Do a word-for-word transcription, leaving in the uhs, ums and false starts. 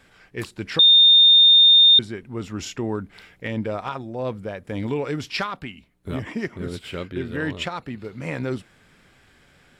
It's the tr- as it was restored, and uh, I love that thing. A little, it was choppy. Yeah, it was, it was choppy. It was very choppy, but man, those